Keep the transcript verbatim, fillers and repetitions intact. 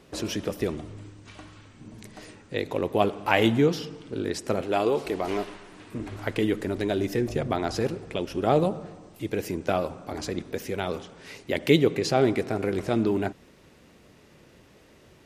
su situación. Eh, con lo cual, a ellos les traslado que van a, aquellos que no tengan licencia van a ser clausurados y precintados, van a ser inspeccionados. Y aquellos que saben que están realizando una